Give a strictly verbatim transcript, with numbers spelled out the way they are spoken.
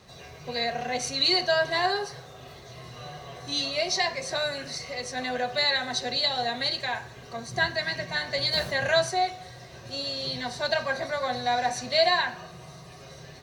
porque recibí de todos lados, y ellas, que son, son europeas la mayoría o de América, constantemente están teniendo este roce, y nosotros, por ejemplo, con la brasilera,